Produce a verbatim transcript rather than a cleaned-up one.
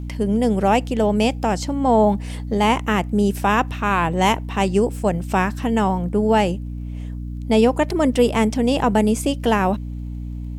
ถึงหนึ่งร้อยกิโลเมตรต่อชั่วโมงและอาจมีฟ้าผ่าและพายุฝนฟ้าคะนองด้วยนายกรัฐมนตรีแอนโทนี อัลบานิซีกล่าว